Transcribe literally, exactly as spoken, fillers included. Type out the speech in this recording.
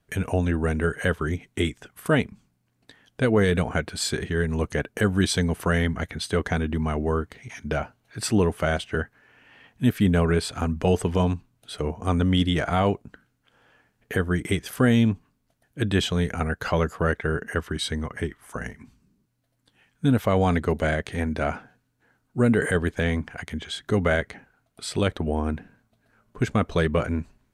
and only render every eighth frame. That way I don't have to sit here and look at every single frame. I can still kind of do my work, and uh, it's a little faster. And if you notice on both of them, so on the media out, every eighth frame, additionally on our color corrector, every single eighth frame. Then if I want to go back and uh, render everything, I can just go back, select one, push my play button,